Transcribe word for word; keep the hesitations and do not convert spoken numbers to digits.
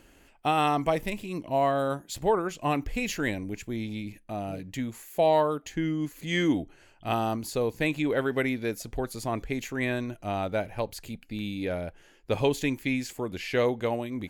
um, by thanking our supporters on Patreon, which we uh, do far too few. Um, so thank you everybody that supports us on Patreon. Uh, that helps keep the uh, the hosting fees for the show going,